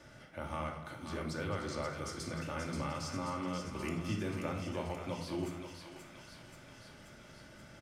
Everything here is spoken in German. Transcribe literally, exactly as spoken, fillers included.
Herr Haag, Sie haben selber gesagt, das ist eine kleine Maßnahme. Bringt die denn dann überhaupt noch so